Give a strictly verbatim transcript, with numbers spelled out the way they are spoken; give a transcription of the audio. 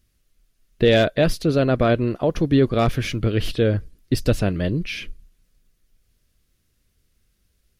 Der erste seiner beiden autobiografischen Berichte "Ist das ein Mensch?